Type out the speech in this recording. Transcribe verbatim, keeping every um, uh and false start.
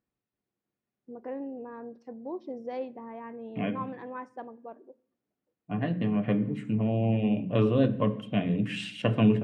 المكان ما بتحبوش ازاي؟ ده يعني نوع عادي. من انواع السمك برضو. عادي ما بحبوش، إن هو أذواق برضه يعني، مش شايف.